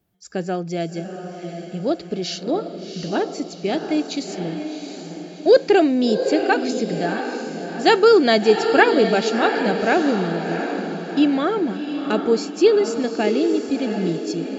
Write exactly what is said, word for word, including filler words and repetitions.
— сказал дядя. И вот пришло двадцать пятое число. Утром Митя, как всегда, забыл надеть правый башмак на правую ногу, и мама опустилась на колени перед Митей.